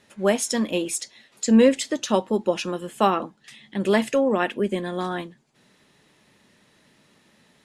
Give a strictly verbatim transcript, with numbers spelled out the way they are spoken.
west and east to move to the top or bottom of a file, and left or right within a line.